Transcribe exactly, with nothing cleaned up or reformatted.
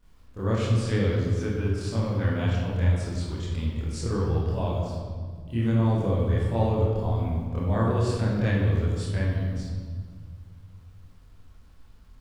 The Russian sailors exhibited some of their national dances which gained considerable applause, even although they followed upon the marvelous fandangos of the Spaniards.